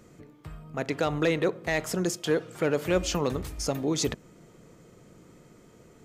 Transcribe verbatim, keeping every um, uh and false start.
മറ്റ് കംപ്ലൈൻറ്റോ accident ഹിസ്റ്ററിയോ flood flow ഓപ്ഷനുകളൊന്നും സംഭവിച്ചിട്ടില്ല.